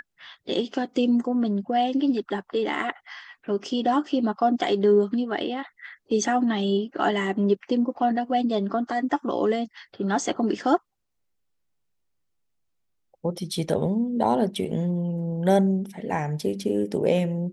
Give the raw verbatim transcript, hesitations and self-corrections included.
để cho tim của mình quen cái nhịp đập đi đã. Rồi khi đó khi mà con chạy được như vậy á, thì sau này gọi là nhịp tim của con đã quen dần, con tăng tốc độ lên thì nó sẽ không bị khớp. Ủa thì chị tưởng đó là chuyện nên phải làm chứ chứ tụi em